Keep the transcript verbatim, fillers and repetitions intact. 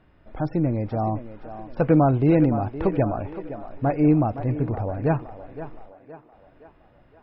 ဖန်ဆီးနိုင်ခဲ့ကြောင်းစက်တင်ဘာ၄ရက်နေ့မှာထုတ်ပြန်ပါတယ်။မအေးမှာသတင်းပေးပို့ထားပါတယ်ဗျာ။